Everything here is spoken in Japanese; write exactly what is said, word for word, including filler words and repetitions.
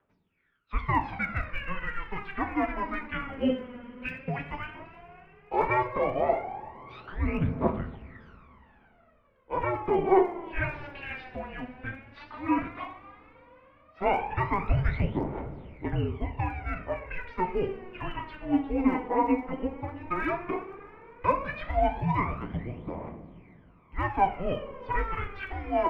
すぐすべてっていろいろ言うと時間がありませんけれども、ピンポイントであなたは作られたです。あなたはイエス・キリストによって作られた。さあ、皆さんどうでしょうか。あの、本当にね、あ、みゆきさんもいろいろ自分はこうだ、ああだって本当に悩んだ。なんで自分はこうだろうかと思った。皆さんもそれぞれ自分は